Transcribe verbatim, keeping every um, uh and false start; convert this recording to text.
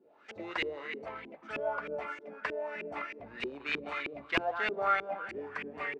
Living in Georgia.